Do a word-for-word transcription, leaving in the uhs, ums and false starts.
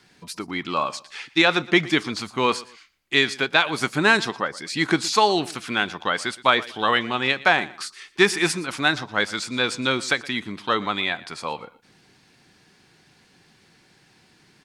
that we'd lost. The other big difference, of course, is that that was a financial crisis. You could solve the financial crisis by throwing money at banks. This isn't a financial crisis, and there's no sector you can throw money at to solve it.